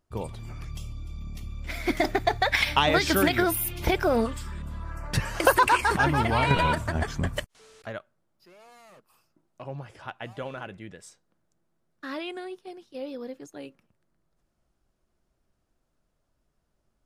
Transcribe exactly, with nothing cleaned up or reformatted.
Gold. I Look, assure it's Nicholas you. Pickle. I'm a water actually. I don't. Oh my god, I don't know how to do this. How do you know he can't hear you? What if he's like...